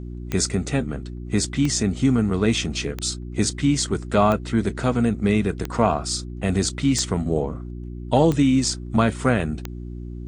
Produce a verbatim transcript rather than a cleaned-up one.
his contentment, his peace in human relationships, his peace with God through the covenant made at the cross, and his peace from war. All these, my friend,